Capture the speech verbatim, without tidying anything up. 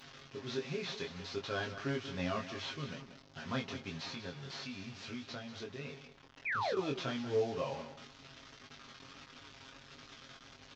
It was at Hastings that I improved in the art of swimming. I might have been seen in the sea three times a day. And so the time rolled on.